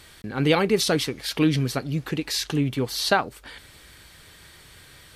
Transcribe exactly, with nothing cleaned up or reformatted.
And the idea of social exclusion was that you could exclude yourself.